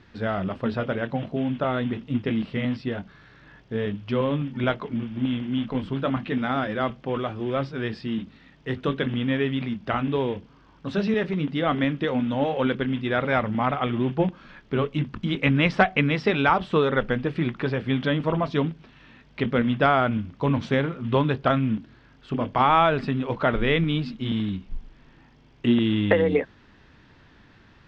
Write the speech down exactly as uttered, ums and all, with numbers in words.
O sea, la Fuerza de Tarea Conjunta, inteligencia. Eh, yo, la, mi, mi consulta más que nada era por las dudas de si esto termine debilitando, no sé si definitivamente o no, o le permitirá rearmar al grupo, pero y, y en esa en ese lapso de repente fil, que se filtre información que permitan conocer dónde están su papá, el señor Oscar Denis y... y Fidelio.